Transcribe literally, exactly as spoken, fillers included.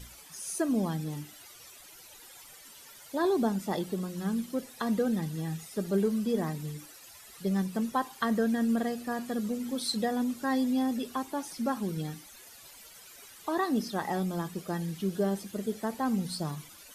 semuanya. Lalu bangsa itu mengangkut adonannya sebelum diraih, dengan tempat adonan mereka terbungkus dalam kainnya di atas bahunya. Orang Israel melakukan juga seperti kata Musa,